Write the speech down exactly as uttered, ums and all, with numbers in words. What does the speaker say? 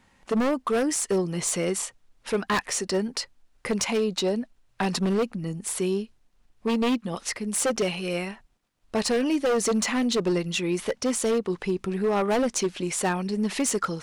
The more gross illnesses, from accident, contagion, and malignancy, we need not consider here, but only those intangible injuries that disable people who are relatively sound in the physical